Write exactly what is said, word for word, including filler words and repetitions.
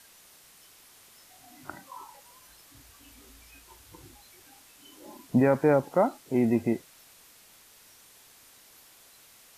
यहाँ पे आपका ये देखिए